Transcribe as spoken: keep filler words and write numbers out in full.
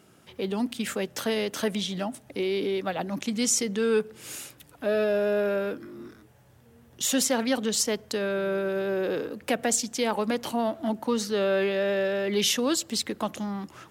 Et donc, il faut être très, très vigilant. Et voilà, donc l'idée, c'est de euh, se servir de cette euh, capacité à remettre en, en cause euh, les choses, puisque quand on,